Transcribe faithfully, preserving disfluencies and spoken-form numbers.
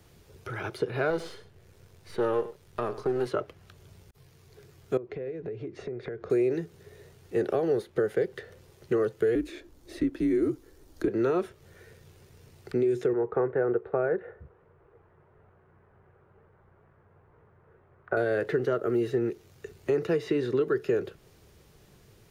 Perhaps it has. So I'll clean this up. Okay, the heat sinks are clean and almost perfect. Northbridge, C P U, good enough. New thermal compound applied. Uh, it turns out I'm using anti-seize lubricant.